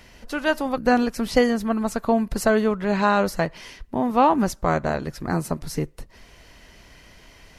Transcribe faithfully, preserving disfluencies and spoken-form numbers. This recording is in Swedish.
Jag trodde att hon var den liksom tjejen som hade massa kompisar och gjorde det här och så här. Men hon var mest bara där liksom ensam på sitt